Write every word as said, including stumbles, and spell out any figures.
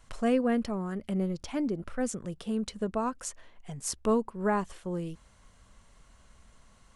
Play went on, and an attendant presently came to the box and spoke wrathfully.